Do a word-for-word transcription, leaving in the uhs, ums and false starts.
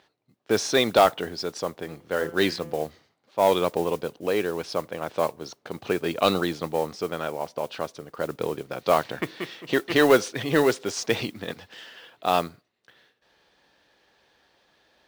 This same doctor who said something very reasonable followed it up a little bit later with something I thought was completely unreasonable, and so then I lost all trust in the credibility of that doctor. here, here was here was the statement. Um,